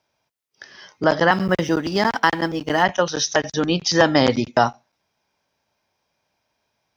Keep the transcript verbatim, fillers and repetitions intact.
La gran majoria han emigrat als Estats Units d'Amèrica.